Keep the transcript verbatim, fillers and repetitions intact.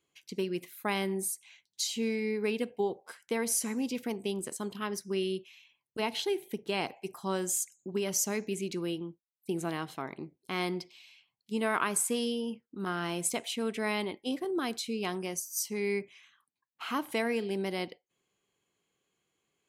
to be with friends, to read a book. There are so many different things that sometimes we we actually forget because we are so busy doing things on our phone. And, you know, I see my stepchildren and even my two youngest who have very limited